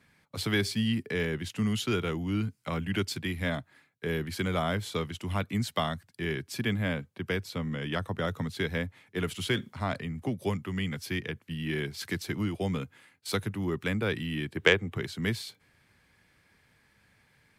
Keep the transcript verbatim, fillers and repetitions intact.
Og så vil jeg sige, øh, hvis du nu sidder derude og lytter til det her, øh, vi sender live, så hvis du har et indspark øh, til den her debat, som øh, Jakob og jeg kommer til at have, eller hvis du selv har en god grund, du mener til, at vi øh, skal tage ud i rummet, så kan du øh, blande dig i debatten på sms